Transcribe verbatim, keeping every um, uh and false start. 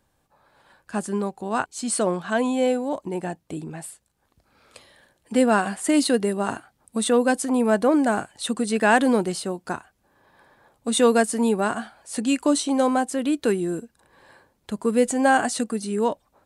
数の子は子孫繁栄を願っています。では、聖書ではお正月にはどんな食事があるのでしょうか。お正月には杉越の祭りという特別な食事を